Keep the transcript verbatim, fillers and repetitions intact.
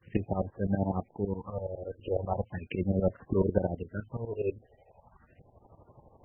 उस हिसाब से मैं आपको जो हमारा पैकेज है वो एक्सप्लोर करा देता। तो